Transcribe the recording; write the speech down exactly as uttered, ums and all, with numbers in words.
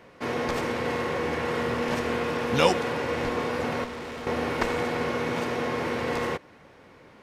Nope.